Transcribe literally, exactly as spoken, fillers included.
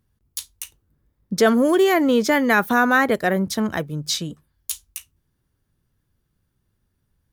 Jamhuriyar Nijar na fama da ƙarancin abinci.